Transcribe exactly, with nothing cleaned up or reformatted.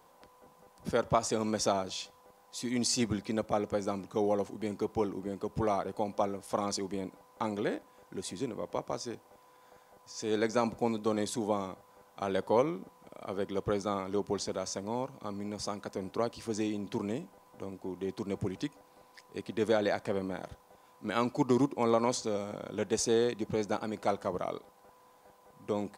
faire passer un message sur une cible qui ne parle par exemple que Wolof ou bien que Peul ou bien que Pulaar et qu'on parle français ou bien anglais, le sujet ne va pas passer. C'est l'exemple qu'on nous donnait souvent à l'école avec le président Léopold Sédar Senghor en mille neuf cent quatre-vingt-trois qui faisait une tournée, donc des tournées politiques, et qui devait aller à Kébémer. Mais en cours de route, on l'annonce euh, le décès du président Amical Cabral. Donc